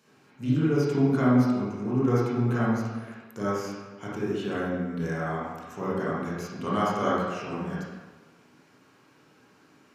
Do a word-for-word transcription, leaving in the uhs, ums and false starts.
Wie du das tun kannst und wo du das tun kannst, das hatte ich ja in der Folge am letzten Donnerstag schon